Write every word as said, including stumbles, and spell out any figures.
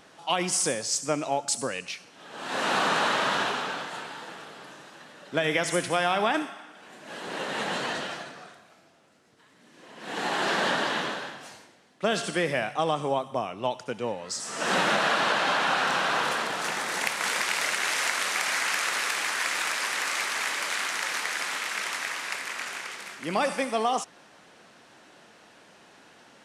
ISIS than Oxbridge. Let you guess which way I went? Pleasure to be here. Allahu Akbar. Lock the doors. You might think the last